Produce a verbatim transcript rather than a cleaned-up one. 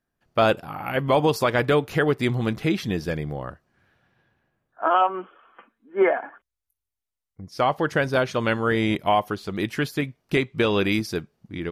But I'm almost like I don't care what the implementation is anymore. Um, yeah. And software transactional memory offers some interesting capabilities that, you know,